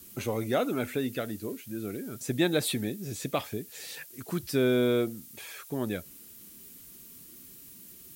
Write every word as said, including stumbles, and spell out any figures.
Je regarde McFly et Carlito, je suis désolé. C'est bien de l'assumer, c'est, c'est parfait. Écoute, euh, comment dire